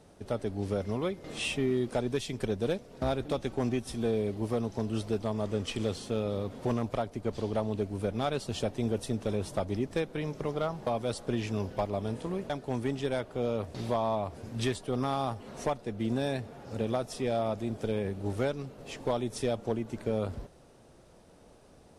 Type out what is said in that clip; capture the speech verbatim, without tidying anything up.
Guvernului și care dă și încredere. Are toate condițiile guvernul condus de doamna Dăncilă să pună în practică programul de guvernare, să-și atingă țintele stabilite prin program, va avea sprijinul Parlamentului. Am convingerea că va gestiona foarte bine relația dintre guvern și coaliția politică.